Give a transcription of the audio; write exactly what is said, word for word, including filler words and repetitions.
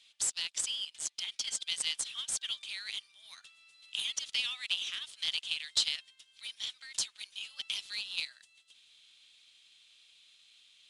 vaccines, dentist visits, hospital care, and more. And if they already have Medicaid or CHIP, remember to renew every year.